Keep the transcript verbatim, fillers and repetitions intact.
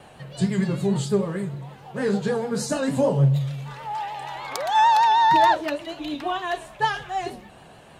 To give you the full story, ladies and gentlemen, Miss Sally Forward. Gracias, Nicky. Buenas tardes.